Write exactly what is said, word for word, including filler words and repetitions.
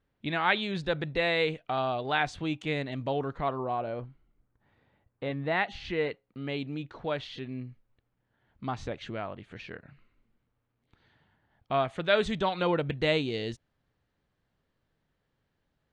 You know, I used a bidet uh, last weekend in Boulder, Colorado, and that shit made me question my sexuality for sure. Uh, for those who don't know what a bidet is,